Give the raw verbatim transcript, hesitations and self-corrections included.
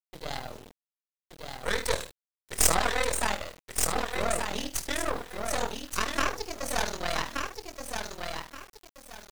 Wow. Wow. Very good. Excited. I'm very excited. Excited. I'm very excited. Me too. Good. So me too. I have to get this out of the way. I have to get this out of the way. I have to get this out of the way.